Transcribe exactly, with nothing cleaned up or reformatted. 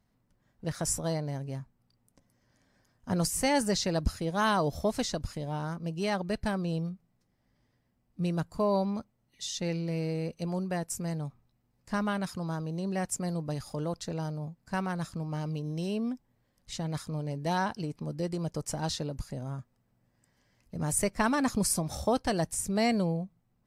וחסרי אנרגיה. הנושא הזה של הבחירה או חופש הבחירה מגיע הרבה פעמים ממקום של אמון בעצמנו. כמה אנחנו מאמינים לעצמנו ביכולות שלנו, כמה אנחנו מאמינים שאנחנו נדע להתמודד עם התוצאה של הבחירה. למעשה, כמה אנחנו סומכות על עצמנו